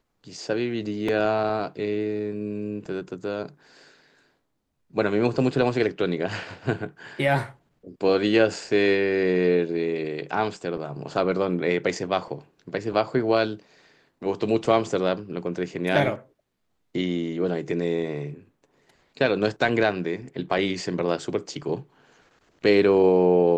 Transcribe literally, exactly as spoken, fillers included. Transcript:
Quizá viviría en... ta, ta, ta, ta. Bueno, a mí me gusta mucho la música electrónica. Ya. Podría ser eh, Ámsterdam, o sea, perdón, eh, Países Bajos. En Países Bajos igual me gustó mucho Ámsterdam, lo encontré genial. Claro. Y bueno, ahí tiene... Claro, no es tan grande el país, en verdad, es súper chico. Pero